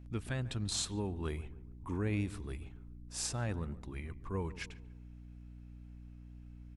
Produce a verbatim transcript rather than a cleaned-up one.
The phantom slowly, gravely, silently approached.